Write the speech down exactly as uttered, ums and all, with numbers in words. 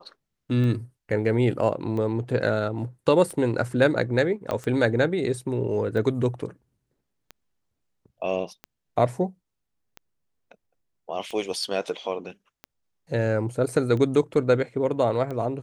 امم. كان جميل. اه م- مت- آه، مقتبس من افلام اجنبي او فيلم اجنبي اسمه ذا جود دكتور. اه، عارفه؟ معرفوش بس سمعت الحوار ده. آه، مسلسل ذا جود دكتور ده بيحكي برضه عن واحد عنده